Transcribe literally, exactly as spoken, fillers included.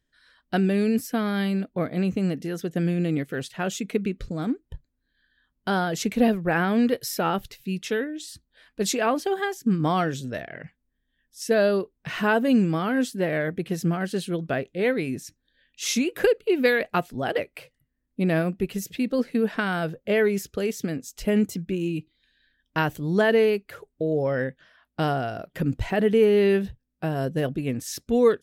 a moon sign or anything that deals with the moon in your first house. She could be plump. Uh, she could have round, soft features, but she also has Mars there. So having Mars there, because Mars is ruled by Aries, she could be very athletic, you know, because people who have Aries placements tend to be athletic or uh, competitive. Uh, they'll be in sport.